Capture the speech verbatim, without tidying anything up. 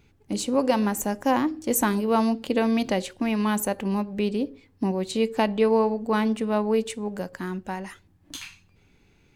Ekibuga Masaka kisangibwa mu kilomita kikumi mu asatu mu bbiri mu bukiikaddyo bw'obugwanjuba bw'ekibuga Kampala.